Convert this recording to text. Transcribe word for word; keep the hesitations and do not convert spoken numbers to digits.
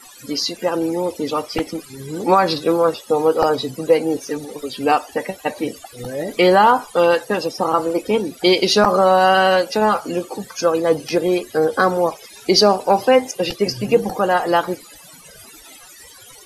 il est super mignon, t'es gentil et tout. Mmh. Moi, je, moi, j'étais en mode, oh, j'ai tout gagné, c'est bon, je suis là, t'as capé. Ouais. Et là, euh, tu vois, je sors avec elle, et genre, euh, tu vois, le couple, genre, il a duré euh, un mois. Et genre, en fait, je vais t'expliquer pourquoi la, la